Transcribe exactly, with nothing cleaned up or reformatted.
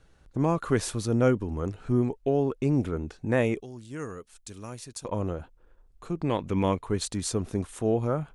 The Marquis was a nobleman whom all England, nay, all Europe, delighted to honour. Could not the Marquis do something for her?